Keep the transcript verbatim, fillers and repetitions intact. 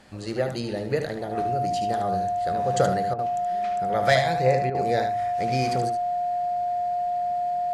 giê pê ét đi là anh biết anh đang đứng ở vị trí nào rồi, xem nó có chuẩn này không. Hoặc là vẽ thế, ví dụ như là anh đi trong